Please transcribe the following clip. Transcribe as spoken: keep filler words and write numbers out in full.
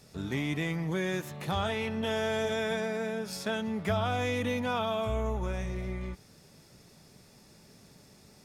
leading with kindness and guiding our way.